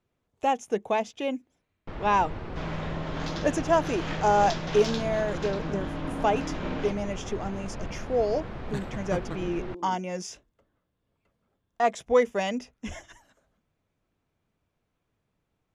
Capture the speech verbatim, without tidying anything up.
That's the question? Wow. It's a toughie. Uh, in their, their their fight, they managed to unleash a troll, who turns out to be Anya's ex-boyfriend.